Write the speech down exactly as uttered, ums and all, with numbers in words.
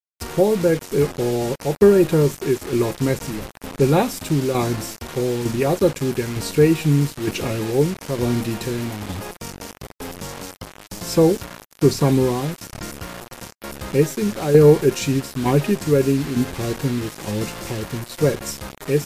Fallback or operators is a lot messier. The last two lines or the other two demonstrations, which I won't cover in detail now. So, to summarize, async I O achieves multi-threading in Python without Python threads.